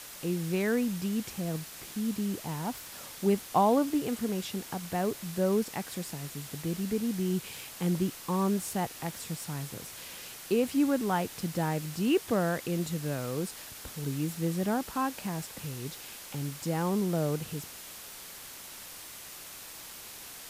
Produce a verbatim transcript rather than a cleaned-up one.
a very detailed P D F with all of the information about those exercises, the Bitty Bitty Bee and the onset exercises. If you would like to dive deeper into those, please visit our podcast page and download his